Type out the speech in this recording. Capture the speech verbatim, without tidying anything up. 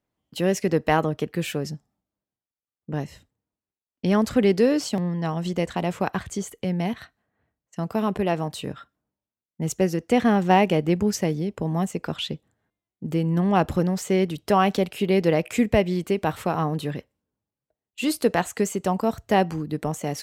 tu risques de perdre quelque chose. Bref. Et entre les deux, si on a envie d'être à la fois artiste et mère, c'est encore un peu l'aventure. Une espèce de terrain vague à débroussailler pour moins s'écorcher. Des noms à prononcer, du temps à calculer, de la culpabilité parfois à endurer. Juste parce que c'est encore tabou de penser à